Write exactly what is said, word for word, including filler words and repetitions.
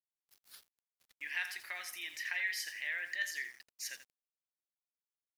You have to cross the entire Sahara Desert, said